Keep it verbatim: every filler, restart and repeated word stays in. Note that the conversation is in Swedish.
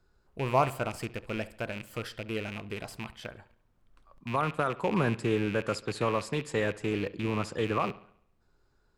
och varför han sitter på läktaren första delen av deras matcher. Varmt välkommen till detta specialavsnitt säger jag till Jonas Eidevall.